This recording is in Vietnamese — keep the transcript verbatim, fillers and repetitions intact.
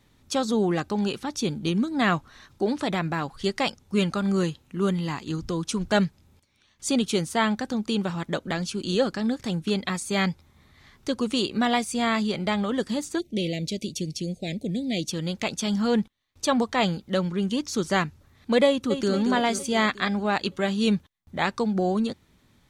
Cho dù là công nghệ phát triển đến mức nào, cũng phải đảm bảo khía cạnh quyền con người luôn là yếu tố trung tâm. Xin được chuyển sang các thông tin và hoạt động đáng chú ý ở các nước thành viên a sê an. Thưa quý vị, Malaysia hiện đang nỗ lực hết sức để làm cho thị trường chứng khoán của nước này trở nên cạnh tranh hơn trong bối cảnh đồng ringgit sụt giảm. Mới đây, Thủ tướng Malaysia Anwar Ibrahim đã công bố những